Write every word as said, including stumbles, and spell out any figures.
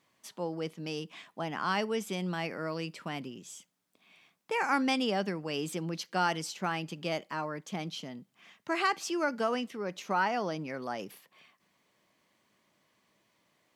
with me when I was in my early twenties. There are many other ways in which God is trying to get our attention. Perhaps you are going through a trial in your life.